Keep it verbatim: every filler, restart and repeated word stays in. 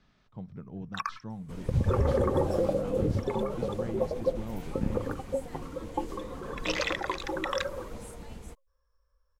confident or that strong, but it's is, is raised as well. That